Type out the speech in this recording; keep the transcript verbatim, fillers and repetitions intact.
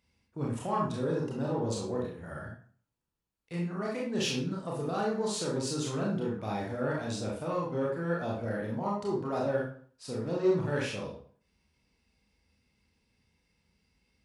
who informed her that the medal was awarded her in recognition of the valuable services rendered by her as the fellow worker of her immortal brother, Sir William Herschel.